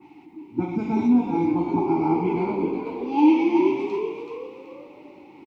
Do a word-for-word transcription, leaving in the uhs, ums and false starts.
Dagdagan mo kahit magpakarami ka lang. Yes.